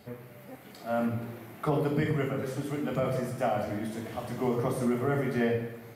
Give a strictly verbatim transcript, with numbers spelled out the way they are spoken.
um, called The Big River. This was written about his dad, who used to have to go across the river every day